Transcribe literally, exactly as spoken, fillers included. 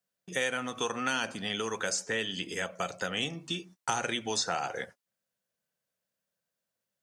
Erano tornati nei loro castelli e appartamenti a riposare.